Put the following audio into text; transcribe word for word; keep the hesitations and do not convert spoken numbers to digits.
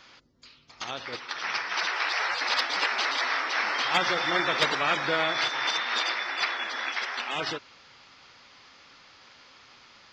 عاشت عاشت منطقة بعبدة عاشت